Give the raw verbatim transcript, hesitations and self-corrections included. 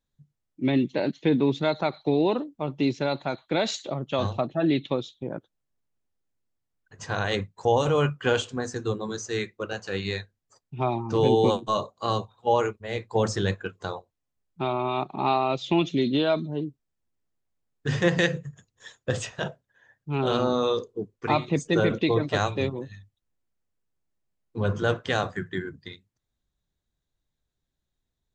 Mental, फिर दूसरा था कोर, और तीसरा था क्रस्ट, और हाँ। चौथा था लिथोस्फेयर। अच्छा, एक कोर और क्रस्ट में से दोनों में से एक होना चाहिए। हाँ तो बिल्कुल। कोर, मैं कोर सिलेक्ट करता हूँ। आ, आ, सोच लीजिए आप भाई। अच्छा। अ, हाँ, आप ऊपरी फिफ्टी स्तर फिफ्टी को कर क्या सकते हो। बोलते हैं? मतलब क्या फिफ्टी फिफ्टी?